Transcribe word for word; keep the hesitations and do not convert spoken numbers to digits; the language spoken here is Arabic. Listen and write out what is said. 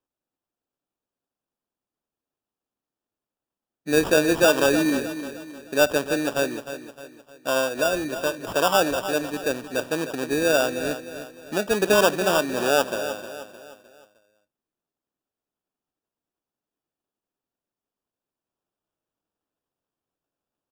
نرجع نرجع لغريب. لا كان فيلم حلو. آه لا بصراحة الأفلام دي كانت الأفلام الكوميدية يعني ممكن بتهرب منها من الواقع.